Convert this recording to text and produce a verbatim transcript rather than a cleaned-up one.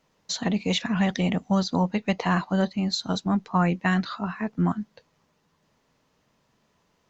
سایر کشورهای غیر عضو اوپک به تعهدات این سازمان پایبند خواهد ماند.